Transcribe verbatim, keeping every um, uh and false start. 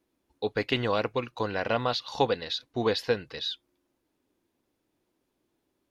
O pequeño árbol con las ramas jóvenes, pubescentes.